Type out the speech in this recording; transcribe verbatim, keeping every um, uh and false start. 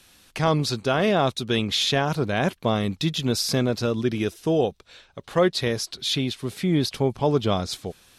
comes a day after being shouted at by Indigenous Senator Lydia Thorpe, a protest she's refused to apologise for.